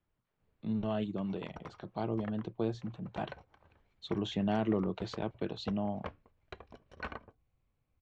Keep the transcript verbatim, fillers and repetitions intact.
no hay donde escapar. Obviamente puedes intentar solucionarlo, lo que sea, pero si no,